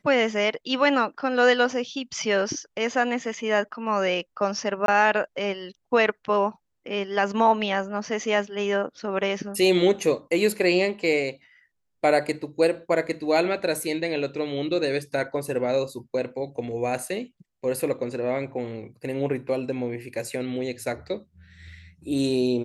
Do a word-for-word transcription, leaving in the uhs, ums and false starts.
Puede ser. Y bueno, con lo de los egipcios, esa necesidad como de conservar el cuerpo, eh, las momias, no sé si has leído sobre eso. Sí, mucho. Ellos creían que para que tu cuerpo, para que tu alma trascienda en el otro mundo, debe estar conservado su cuerpo como base. Por eso lo conservaban con, tenían un ritual de momificación muy exacto.